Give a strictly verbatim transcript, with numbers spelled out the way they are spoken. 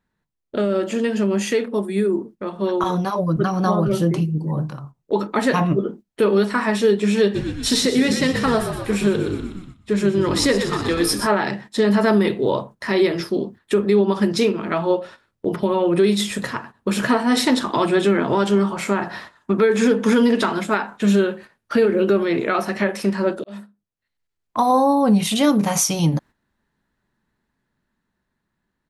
呃，就是那个什么《Shape of You》，然后哦，那我那我那我是《Photography》。听过的。我而且他们我的对我觉得他还是就是是先因为先看了就是就是那种现场，有一次他来之前他在美国开演出，就离我们很近嘛，然后我朋友我们就一起去看，我是看了他的现场，我觉得这个人哇，这个人好帅，不不是就是不是那个长得帅，就是很有人格魅力，然后才开始听他的歌。哦，你是这样被他吸引的。